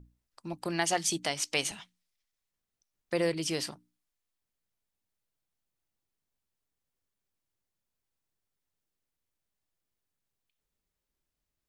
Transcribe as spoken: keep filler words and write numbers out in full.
como con una salsita espesa, pero delicioso.